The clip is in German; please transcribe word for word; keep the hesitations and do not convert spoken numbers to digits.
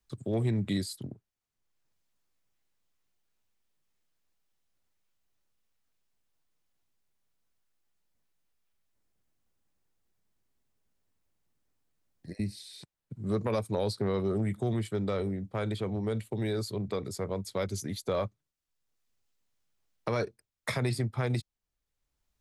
Wohin gehst du? Ich würde mal davon ausgehen, weil wäre irgendwie komisch, wenn da irgendwie ein peinlicher Moment vor mir ist und dann ist einfach ein zweites Ich da. Aber kann ich den peinlichen